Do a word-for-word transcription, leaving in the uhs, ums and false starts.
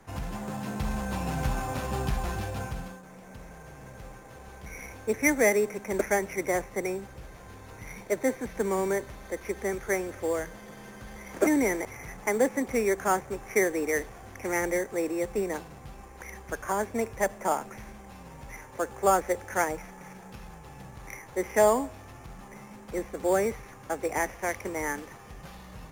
If you're ready to confront your destiny, if this is the moment that you've been praying for, tune in and listen to your cosmic cheerleader, Commander Lady Athena, for Cosmic Pep Talks for Closet Christs. The show is the voice of the Ashtar Command.